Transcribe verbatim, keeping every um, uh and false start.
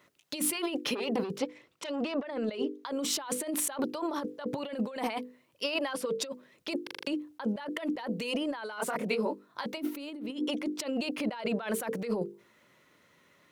ਕਿਸੇ ਵੀ ਖੇਡ ਵਿੱਚ ਚੰਗੇ ਬਣਨ ਲਈ ਅਨੁਸ਼ਾਸਨ ਸਭ ਤੋਂ ਮਹੱਤਵਪੂਰਨ ਗੁਣ ਹੈ। ਇਹ ਨਾ ਸੋਚੋ ਕਿ ਤੁਸੀਂ ਅੱਧਾ ਘੰਟਾ ਦੇਰੀ ਨਾਲ ਆ ਸਕਦੇ ਹੋ ਅਤੇ ਫਿਰ ਵੀ ਇੱਕ ਚੰਗੇ ਖਿਡਾਰੀ ਬਣ ਸਕਦੇ ਹੋ।